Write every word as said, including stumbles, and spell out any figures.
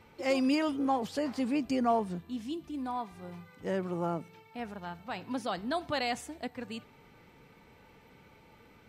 Em mil novecentos e vinte e nove. E vinte e nove. É verdade. É verdade. Bem, mas olha, não parece, acredito.